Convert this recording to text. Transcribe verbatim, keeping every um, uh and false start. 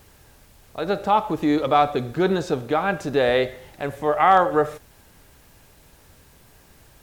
I'd like to talk with you about the goodness of God today, and for our ref-